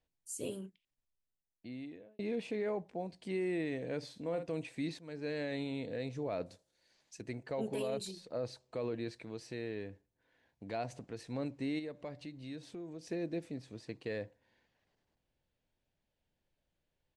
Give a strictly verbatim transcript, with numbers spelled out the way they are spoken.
sim. E aí eu cheguei ao ponto que é- não é tão difícil, mas é, en- é enjoado. Você tem que calcular as, Entendi. as calorias que você gasta para se manter e a partir disso você define se você quer